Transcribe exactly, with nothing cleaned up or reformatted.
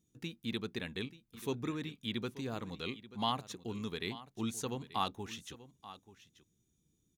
രണ്ടായിരത്തി ഇരുപത്തിരണ്ടിൽ ഫെബ്രുവരി ഇരുപത്തിയാറ് മുതൽ മാർച്ച് ഒന്ന് വരെ ഉത്സവം ആഘോഷിച്ചു.